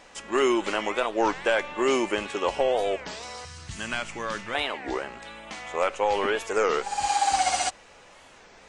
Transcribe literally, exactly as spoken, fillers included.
groove, and then we're going to work that groove into the hole, and then that's where our drain will go in. So that's all there is to it.